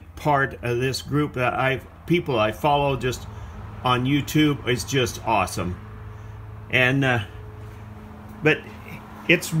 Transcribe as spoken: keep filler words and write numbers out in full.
part of this group that I've people I follow just on YouTube is just awesome. And uh, but it's